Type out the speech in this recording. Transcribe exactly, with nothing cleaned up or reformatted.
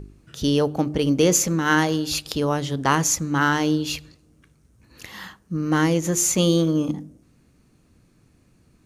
que eu compreendesse mais, que eu ajudasse mais. Mas, assim,